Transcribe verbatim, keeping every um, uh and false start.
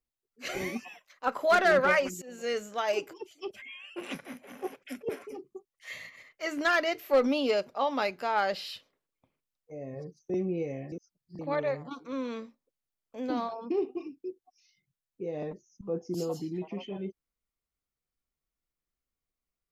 A quarter of rice is, is like it's not it for me. Oh my gosh. Yeah, same here. Same quarter here. No. Yes, but you know the nutritionist